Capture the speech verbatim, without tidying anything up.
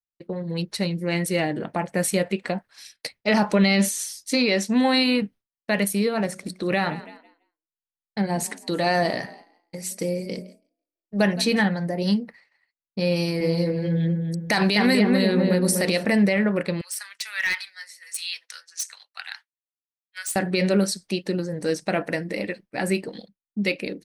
como mucha influencia de la parte asiática. El japonés, sí, es muy parecido a la escritura, a la escritura, este, bueno, china, al mandarín. Eh, también me, me, me gustaría aprenderlo porque me gusta mucho ver animes y así, entonces como para no estar viendo los subtítulos, entonces para aprender así como de que